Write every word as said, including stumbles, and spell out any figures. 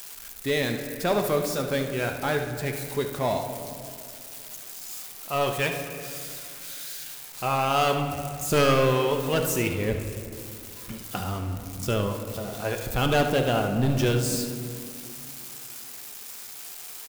Dan, tell the folks something. Yeah. I have to take a quick call. Okay. Um, so, let's see here. Um, so, uh, I found out that uh, ninjas